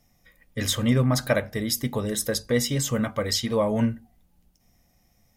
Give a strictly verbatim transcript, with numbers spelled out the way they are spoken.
El sonido más característico de esta especie suena parecido a un